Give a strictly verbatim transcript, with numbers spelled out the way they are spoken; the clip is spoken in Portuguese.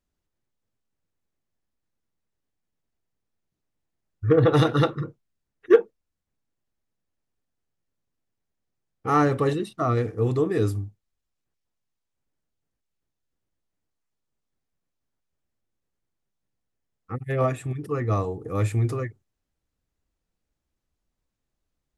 Ah, pode deixar, eu eu dou mesmo. Ah, eu acho muito legal. Eu acho muito legal.